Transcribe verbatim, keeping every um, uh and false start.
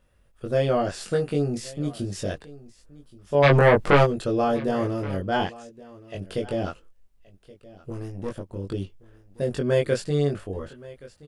for they are a slinking, sneaking set, far more prone to lie down on their backs and kick out when in difficulty than to make a stand for it.